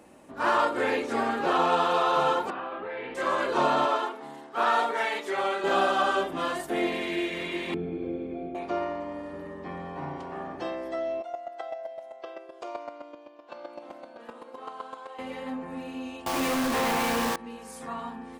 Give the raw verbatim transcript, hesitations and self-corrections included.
How great your love, how great your love, how great your love must be. I am weak, you make me strong.